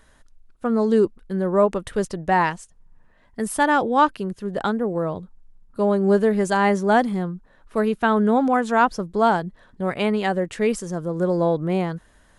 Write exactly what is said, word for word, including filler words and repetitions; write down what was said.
from the loop in the rope of twisted bast, and set out walking through the underworld, going whither his eyes led him, for he found no more drops of blood, nor any other traces of the little old man.